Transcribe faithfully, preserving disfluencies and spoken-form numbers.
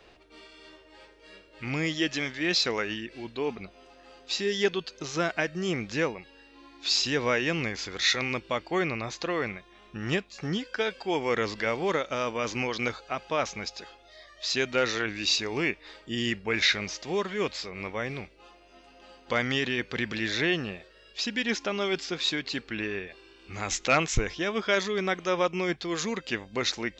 Мы едем весело и удобно. Все едут за одним делом. Все военные совершенно спокойно настроены. Нет никакого разговора о возможных опасностях. Все даже веселы, и большинство рвется на войну. По мере приближения в Сибири становится все теплее. На станциях я выхожу иногда в одной тужурке в башлыке